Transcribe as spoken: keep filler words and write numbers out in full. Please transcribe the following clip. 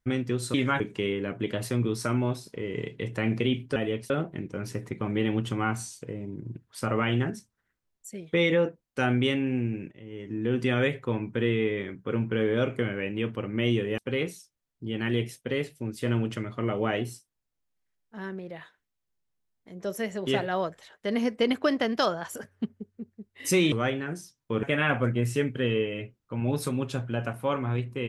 Realmente uso más que la aplicación que usamos eh, está en cripto, entonces te conviene mucho más eh, usar Binance. Sí. Pero también eh, la última vez compré por un proveedor que me vendió por medio de AliExpress y en AliExpress funciona mucho mejor la Wise. Ah, mira. Entonces Y usar es- la otra. Tenés, tenés cuenta en todas. sí, Binance, por que nada, porque siempre, como uso muchas plataformas, ¿viste?